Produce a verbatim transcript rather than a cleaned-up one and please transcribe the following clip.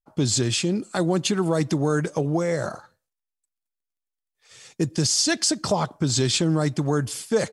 position, I want you to write the word aware. At the six o'clock position, write the word fixed.